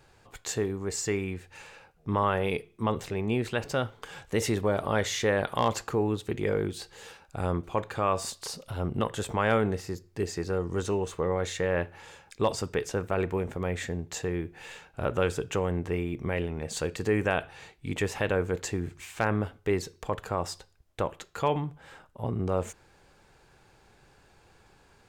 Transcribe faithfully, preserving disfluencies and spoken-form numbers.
to receive my monthly newsletter. This is where I share articles, videos, um, podcasts, um, not just my own. This is this is a resource where I share lots of bits of valuable information to uh, those that join the mailing list. So to do that, you just head over to fam biz podcast dot com on the